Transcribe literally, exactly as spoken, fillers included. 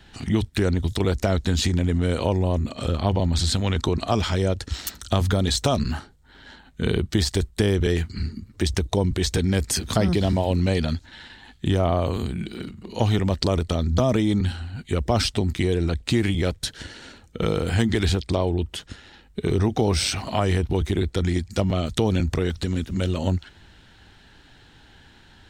juttuja niin kuin tulee täyteen siinä, niin me ollaan avaamassa semmoinen kuin Al Hayat Afghanistan .tv, .com, .net, kaikki mm. nämä on meidän. Ja ohjelmat laitetaan darin ja pashtun kielellä, kirjat, hengelliset laulut, rukousaiheet voi kirjoittaa, eli tämä toinen projekti meillä on.